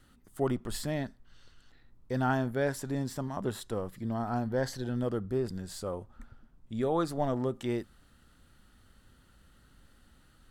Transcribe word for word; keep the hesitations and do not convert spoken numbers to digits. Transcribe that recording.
forty percent and I invested in some other stuff. You know, I invested in another business. So you always want to look at